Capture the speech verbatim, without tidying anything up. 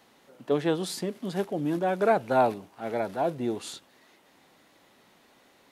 Então Jesus sempre nos recomenda agradá-lo, agradar a Deus.